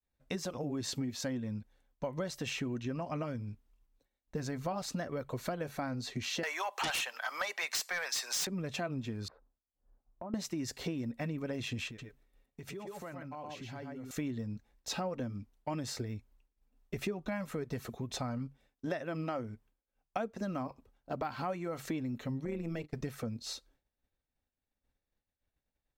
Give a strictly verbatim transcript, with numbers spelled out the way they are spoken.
isn't always smooth sailing, but rest assured you're not alone. There's a vast network of fellow fans who share your passion and may be experiencing similar challenges. Honesty is key in any relationship. If your, if your friend, friend asks you how you're feeling, tell them honestly. If you're going through a difficult time, let them know. Opening up about how you are feeling can really make a difference.